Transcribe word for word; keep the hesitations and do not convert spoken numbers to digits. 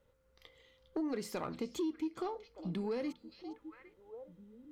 Un ristorante tipico, due